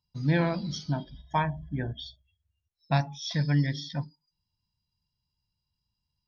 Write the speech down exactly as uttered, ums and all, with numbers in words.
The mirror is not five years, but seven years old.